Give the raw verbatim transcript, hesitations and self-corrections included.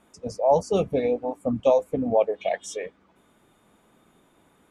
is also available from Dolphin Water Taxi.